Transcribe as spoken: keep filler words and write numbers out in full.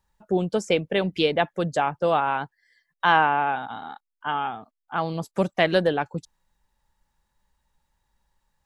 appunto sempre un piede appoggiato a, a, a, a uno sportello della cucina.